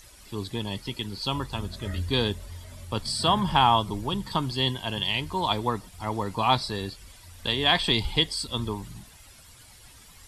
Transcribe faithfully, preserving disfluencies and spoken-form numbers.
feels good. And I think in the summertime it's going to be good. But somehow the wind comes in at an angle. I wear I wear glasses that it actually hits on the